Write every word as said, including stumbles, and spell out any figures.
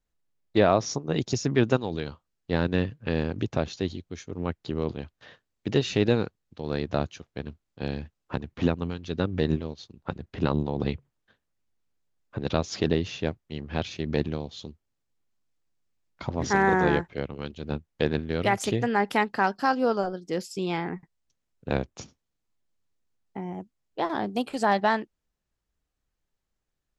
Ya aslında ikisi birden oluyor. Yani e, bir taşla iki kuş vurmak gibi oluyor. Bir de şeyden dolayı daha çok benim e, hani planım önceden belli olsun. Hani planlı olayım. Hani rastgele iş yapmayayım. Her şey belli olsun. Kafasında da Ha, yapıyorum önceden. Belirliyorum ki gerçekten erken kalkar yol alır diyorsun yani. evet. Ee, Ya ne güzel, ben